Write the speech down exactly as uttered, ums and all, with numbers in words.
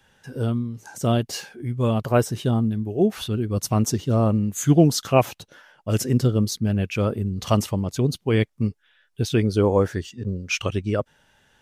ähm, seit über dreißig Jahren im Beruf, seit über zwanzig Jahren Führungskraft als Interimsmanager in Transformationsprojekten, deswegen sehr häufig in Strategie.